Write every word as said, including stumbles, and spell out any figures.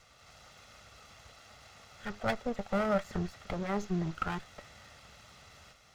оплатить голосом с привязанной карты